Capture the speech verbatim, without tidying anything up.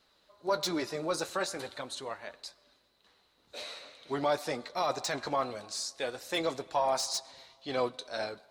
what do we think? What's the first thing that comes to our head? We might think, ah, oh, the Ten Commandments. They're the thing of the past. You know, uh,